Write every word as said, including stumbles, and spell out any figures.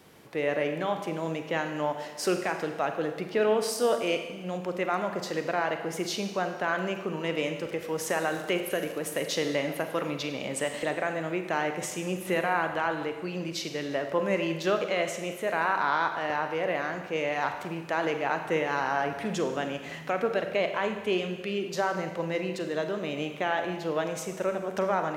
per i noti nomi che hanno solcato il palco del Picchio Rosso, e non potevamo che celebrare questi cinquanta anni con un evento che fosse all'altezza di questa eccellenza formiginese. La grande novità è che si inizierà dalle quindici del pomeriggio e si inizierà a eh, avere anche attività legate ai più giovani, proprio perché ai tempi, già nel pomeriggio della domenica, i giovani si trovavano